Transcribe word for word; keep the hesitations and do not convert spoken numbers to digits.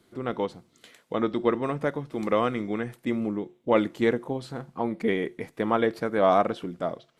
una cosa, cuando tu cuerpo no está acostumbrado a ningún estímulo, cualquier cosa, aunque esté mal hecha, te va a dar resultados.